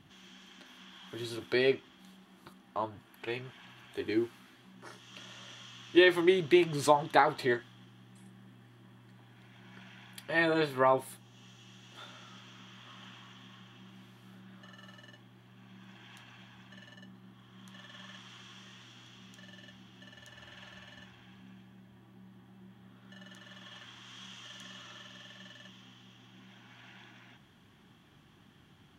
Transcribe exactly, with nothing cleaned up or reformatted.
which is a big um thing to do. Yeah, for me being zonked out here. And there's Ralph.